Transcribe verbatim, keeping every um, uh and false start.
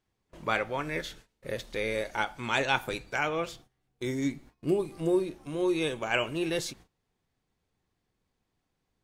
barbones, este, a, mal afeitados y muy, muy, muy eh, varoniles.